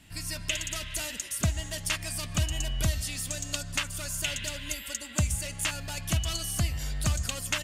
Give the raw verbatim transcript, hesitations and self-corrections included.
Cause you better not done. Spending the checkers or burning the benches. When the clock strikes, I don't need for the week, same time I can't fall asleep. Dark horse